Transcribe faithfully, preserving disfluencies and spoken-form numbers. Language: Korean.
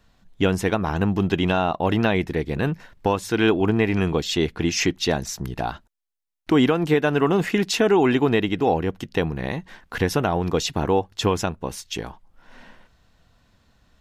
연세가 많은 분들이나 어린아이들에게는 버스를 오르내리는 것이 그리 쉽지 않습니다. 또 이런 계단으로는 휠체어를 올리고 내리기도 어렵기 때문에 그래서 나온 것이 바로 저상버스죠.